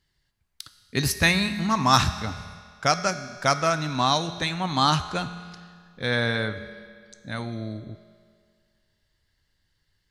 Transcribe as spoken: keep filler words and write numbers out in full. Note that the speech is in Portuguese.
eles têm uma marca. Cada, cada animal tem uma marca. É, é o,